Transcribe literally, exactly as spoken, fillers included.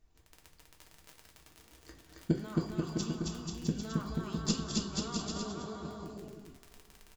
Нахуй иди, нахуй иди, нахуй.